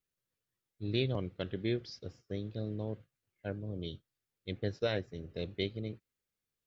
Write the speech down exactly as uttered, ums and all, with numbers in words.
Lennon contributes a single note harmony, emphasizing the beginning.